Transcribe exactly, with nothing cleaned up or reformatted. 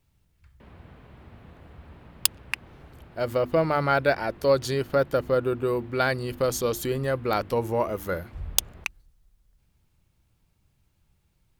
Eve ƒe mama ɖe atɔdzi ƒe teƒeɖoɖo blanyi ƒe sɔsɔe nye blatɔ vɔ eve.